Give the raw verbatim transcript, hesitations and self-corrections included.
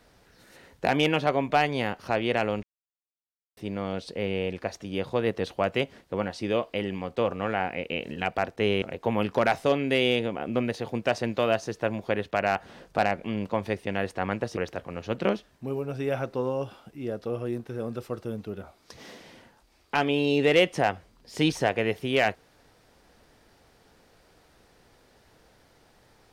También nos acompaña Javier Alonso, eh, el Castillejo de Tesjuate, que bueno, ha sido el motor, ¿no? La, eh, la parte, eh, como el corazón de donde se juntasen todas estas mujeres para, para mm, confeccionar esta manta. Por estar con nosotros. Muy buenos días a todos y a todos los oyentes de Onda Fuerteventura. A mi derecha, Sisa, que decía